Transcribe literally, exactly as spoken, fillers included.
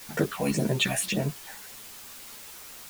after poison ingestion.